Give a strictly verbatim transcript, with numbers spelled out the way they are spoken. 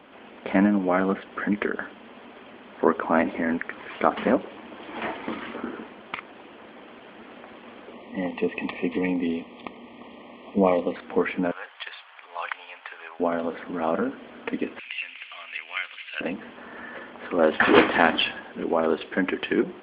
Canon wireless printer for a client here in Scottsdale. And just configuring the wireless portion of it, just logging into the wireless router to get the on the wireless settings so as to attach the wireless printer to.